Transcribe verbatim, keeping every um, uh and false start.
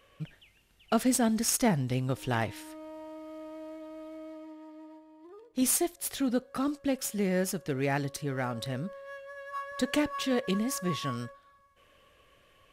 of his understanding of life. He sifts through the complex layers of the reality around him to capture in his vision